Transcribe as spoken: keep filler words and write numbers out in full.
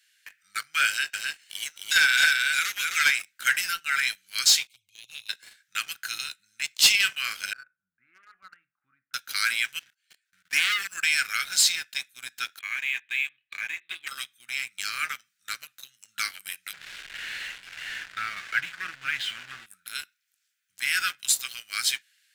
நம்ம இந்த உணர்வுகளை கடிதங்களை வாசிக்கும் போது நமக்கு நிச்சயமாக தேவனை குறித்த காரியமும் தேவனுடைய ரகசியத்தை குறித்த காரியத்தையும் அறிந்து கொள்ளக்கூடிய ஞானம் நமக்கும் உண்டாக வேண்டும். நான் அடிக்கொரு முறை சொல்வது உண்டு, வேத புஸ்தகம் வாசி